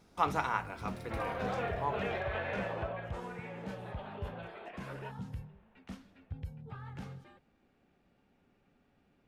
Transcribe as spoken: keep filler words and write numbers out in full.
ความสะอาดนะครับเป็นยังไงห้อง